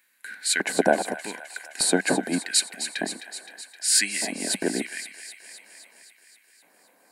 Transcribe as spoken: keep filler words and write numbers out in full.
Search for that book. The search will be disappointing. Seeing is believing.